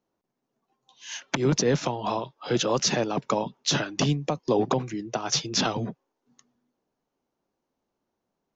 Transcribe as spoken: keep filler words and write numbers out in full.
表姐放學去左赤鱲角翔天北路公園打韆鞦